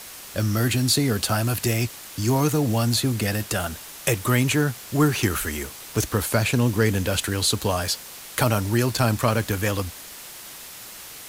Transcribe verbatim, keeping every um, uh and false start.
Emergency or time of day, you're the ones who get it done. At Grainger, we're here for you with professional-grade industrial supplies. Count on real-time product availability.